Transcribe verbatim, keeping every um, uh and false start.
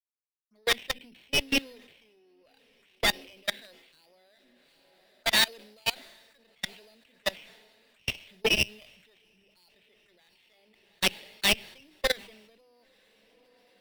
Melissa continues to step into her power, but I would love for the pendulum to just swing just the opposite direction. I, I think there's been little